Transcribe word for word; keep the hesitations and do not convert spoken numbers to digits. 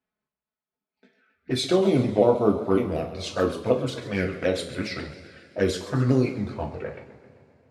Historian Barbara Graylock describes Butler's command of the expedition as criminally incompetent.